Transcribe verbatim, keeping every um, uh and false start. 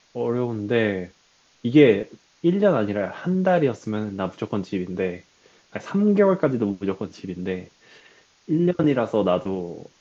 어려운데 이게 일 년 아니라 한 달이었으면 나 무조건 집인데 삼 개월까지도 무조건 집인데 일 년이라서 나도